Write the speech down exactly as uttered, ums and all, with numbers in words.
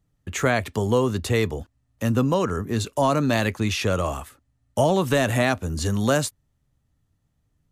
tracked below the table, and the motor is automatically shut off. All of that happens in less